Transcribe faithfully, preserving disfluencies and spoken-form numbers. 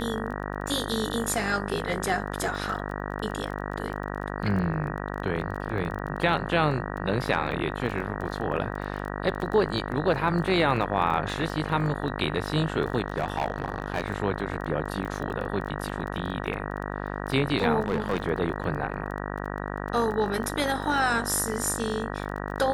第一印象要给人家比较好一点，对。嗯，对对，这样这样能想也确实是不错了。哎，不过你如果他们这样的话，实习他们会给的薪水会比较好吗？还是说就是比较基础的，会比基础低一点？经济上会、哦、会觉得有困难吗？呃，我们这边的话，实习都